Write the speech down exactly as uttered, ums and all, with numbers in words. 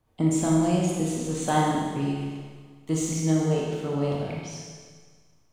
In some ways, this is a silent grief. This is no wake for wailers.